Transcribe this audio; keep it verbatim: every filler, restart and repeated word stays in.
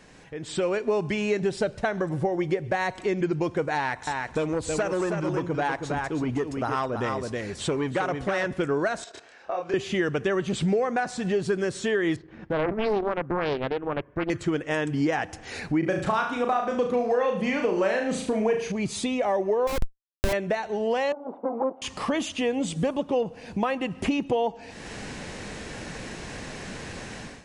And so it will be into September before we get back into the book of Acts. Acts. Then we'll then settle we'll into settle the book of Acts until, until we get to the, get holidays. the holidays. So we've got so a we've plan got for the rest of this year. But there were just more messages in this series that I really want to bring. I didn't want to bring it to an end yet. We've been talking about biblical worldview, the lens from which we see our world. And that lens from which Christians, biblical-minded people,